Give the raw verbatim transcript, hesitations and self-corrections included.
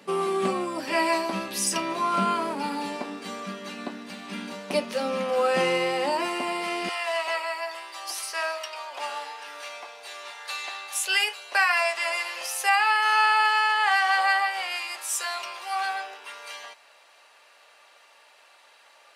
Who helps someone get them where? So one sleep by their side, someone